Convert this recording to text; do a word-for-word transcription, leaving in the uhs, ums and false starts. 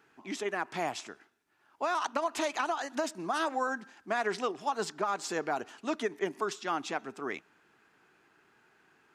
You say, now, Pastor. Well, don't take, I don't, listen, my word matters little. What does God say about it? Look in, in First John chapter three.